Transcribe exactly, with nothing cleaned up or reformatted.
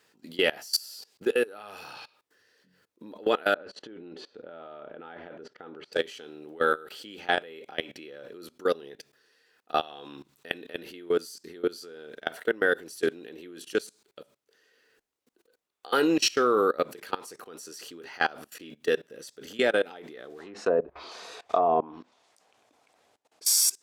Yes. The, uh, what a student uh, and I had this conversation where he had a idea. It was brilliant. Um, and and he was he was an African American student, and he was just unsure of the consequences he would have if he did this. But he had an idea where he said, um,